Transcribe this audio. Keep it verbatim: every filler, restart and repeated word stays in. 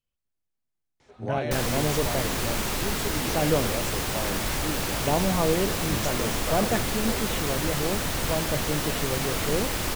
Da- Why are dale, you vamos por fired? partes. Like usually a Salón. boss or fired too, but Vamos a ver un you salón. still ¿Cuánta fired. gente llevarías vos? ¿Cuánta gente llevaría yo?